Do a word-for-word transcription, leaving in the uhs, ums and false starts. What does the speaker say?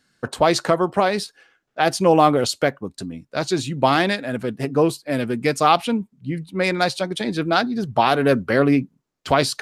or twice cover price, that's no longer a spec book to me. That's just you buying it. And if it goes and if it gets option, you've made a nice chunk of change. If not, you just bought it at barely twice